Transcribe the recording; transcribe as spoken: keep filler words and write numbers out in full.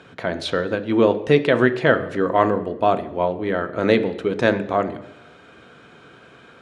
kind sir, that you will take every care of your honorable body while we are unable to attend upon you.